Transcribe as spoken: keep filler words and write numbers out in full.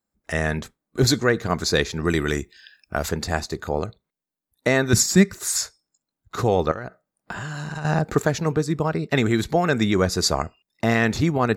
And it was a great conversation, really, really uh, fantastic caller. And the sixth caller, uh, professional busybody. Anyway, he was born in the U S S R, and he wanted